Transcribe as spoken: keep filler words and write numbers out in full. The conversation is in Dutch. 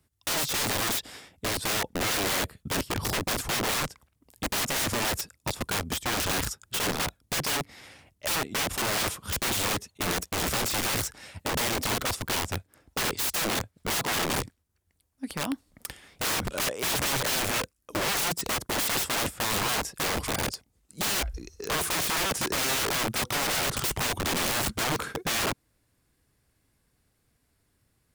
Als het zover is, is het wel belangrijk dat je goed bent voorbereid. Ik praat even met advocaat bestuursrecht Sandra Petting en Joop van der Hof, gespecialiseerd in het innovatierecht. En ben je natuurlijk advocaten bij Stemme. Welkom jullie. Dankjewel. Ja, uh, eerst maar eens even, hoe ziet het proces van faillissement er ongeveer uit? Ja, uh, faillissement uh, wordt uitgesproken door de rechtbank. Uh,